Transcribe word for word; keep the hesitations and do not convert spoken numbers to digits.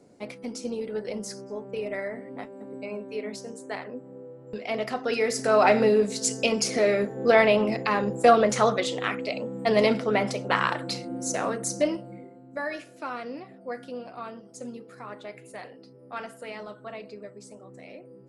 I continued with in-school theater, and I've been doing theater since then. And a couple of years ago, I moved into learning um, film and television acting, and then implementing that. So it's been very fun working on some new projects, and honestly, I love what I do every single day.